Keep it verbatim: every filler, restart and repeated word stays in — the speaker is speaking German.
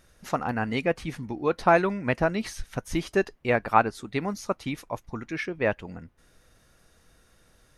Von einer negativen Beurteilung Metternichs verzichtet er geradezu demonstrativ auf politische Wertungen.